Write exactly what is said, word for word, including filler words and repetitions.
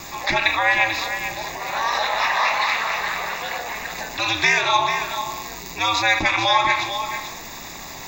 Cut the grass. Do the deal though. You know what I'm saying? Pay the mortgage.